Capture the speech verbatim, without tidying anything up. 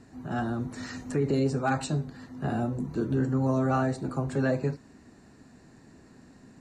Um, three days of action. Um, there's no other rallies in the country like it.